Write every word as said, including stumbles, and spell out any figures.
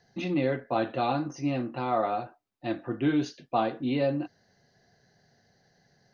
Engineered by Don Zientara and produced by Ian